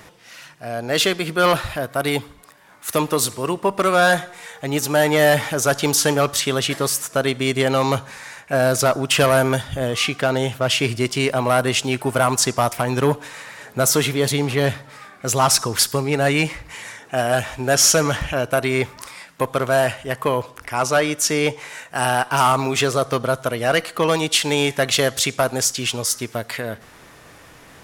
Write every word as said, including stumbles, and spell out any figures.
Ne, že bych byl tady v tomto sboru poprvé, nicméně zatím jsem měl příležitost tady být jenom za účelem šikany vašich dětí a mládežníků v rámci Pathfinderu, na což věřím, že s láskou vzpomínají. Dnes jsem tady poprvé jako kázající a může za to bratr Jarek Koloničný, takže případné stížnosti pak